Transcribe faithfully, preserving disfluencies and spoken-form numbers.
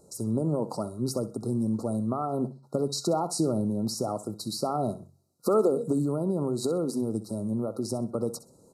mineral claims, like the Pinyon Plain Mine, that extracts uranium south of Tusayan. Further, the uranium reserves near the canyon represent but a